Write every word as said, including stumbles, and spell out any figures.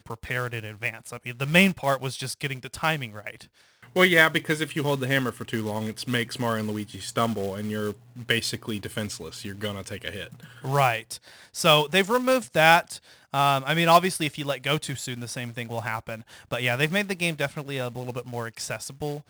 prepared in advance. I mean, the main part was just getting the timing right. Well, yeah, because if you hold the hammer for too long, it makes Mario and Luigi stumble, and you're basically defenseless. You're going to take a hit. Right. So they've removed that. Um, I mean, obviously, if you let go too soon, the same thing will happen. But yeah, they've made the game definitely a little bit more accessible.